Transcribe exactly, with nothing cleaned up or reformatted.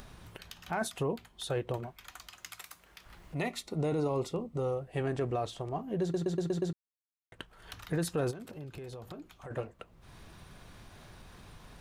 astrocytoma. Next, there is also the hemangioblastoma. It is, it is present in case of an adult.